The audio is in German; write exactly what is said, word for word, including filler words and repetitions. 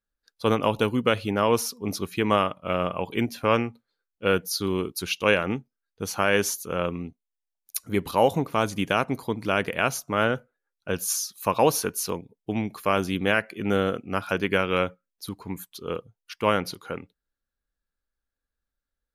sondern auch darüber hinaus unsere Firma äh, auch intern äh, zu, zu steuern. Das heißt, ähm, wir brauchen quasi die Datengrundlage erstmal als Voraussetzung, um quasi Merck in eine nachhaltigere Zukunft äh, steuern zu können.